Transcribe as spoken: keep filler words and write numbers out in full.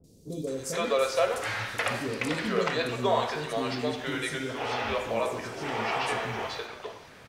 Nous dans la salle, dans la salle. Il y a tout dedans hein, quasiment. Je pense que les gueules de doivent pour là, il faut que je tout dedans.